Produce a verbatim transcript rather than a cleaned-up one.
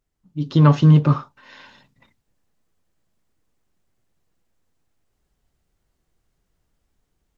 et qui n'en finit pas.